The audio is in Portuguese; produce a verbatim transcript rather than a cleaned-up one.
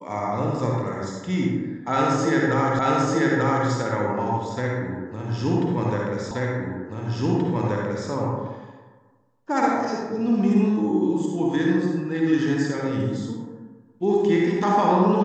há anos atrás, que a ansiedade, a ansiedade será o mal do século, né? junto com a depressão, né? junto com a depressão, cara, no mínimo os governos negligenciarem isso, porque quem está falando